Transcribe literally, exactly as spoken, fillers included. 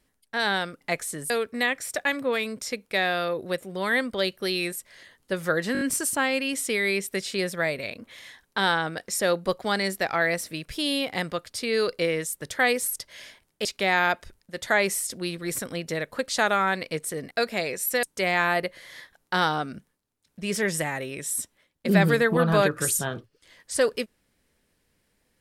um, exes. So next I'm going to go with Lauren Blakely's The Virgin Society series that she is writing. Um, so book one is the R S V P and book two is the Tryst. Age gap, the Tryst, we recently did a quick shot on. It's an, okay, so dad, um, these are zaddies. If mm-hmm, ever there were one hundred percent books. So if